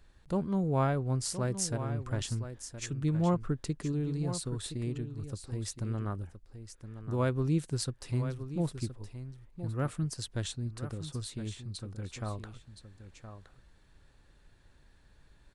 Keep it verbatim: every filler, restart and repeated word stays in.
Don't know why one slight set of impression should be more particularly associated with a place than another, though I believe this obtains with most people, in reference especially to the associations of their childhood.